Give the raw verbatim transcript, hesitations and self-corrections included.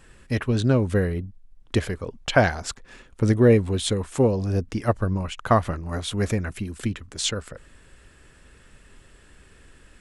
It was no very difficult task, for the grave was so full that the uppermost coffin was within a few feet of the surface.